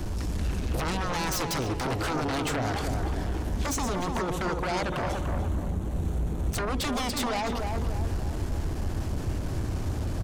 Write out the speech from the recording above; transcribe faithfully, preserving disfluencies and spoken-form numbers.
Vinyl acetate and acrylonitrile. This is a nucleophilic radical. So which of these two ag